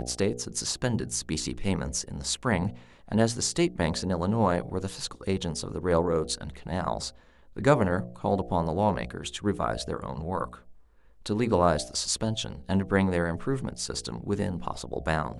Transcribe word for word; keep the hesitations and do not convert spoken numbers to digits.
States had suspended specie payments in the spring, and as the state banks in Illinois were the fiscal agents of the railroads and canals, the governor called upon the lawmakers to revise their own work, to legalize the suspension and to bring their improvement system within possible bounds.